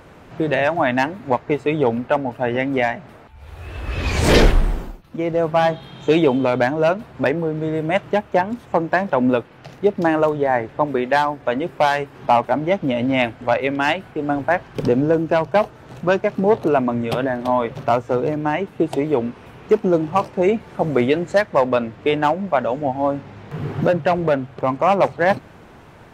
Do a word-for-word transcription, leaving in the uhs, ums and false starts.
khi để ở ngoài nắng hoặc khi sử dụng trong một thời gian dài. Dây đeo vai sử dụng loại bản lớn bảy mươi mi li mét chắc chắn, phân tán trọng lực, giúp mang lâu dài, không bị đau và nhức vai, tạo cảm giác nhẹ nhàng và êm ái khi mang vác. Đệm lưng cao cấp với các mút làm bằng nhựa đàn hồi, tạo sự êm ái khi sử dụng, giúp lưng thoát khí, không bị dính sát vào bình, gây nóng và đổ mồ hôi. Bên trong bình còn có lọc rác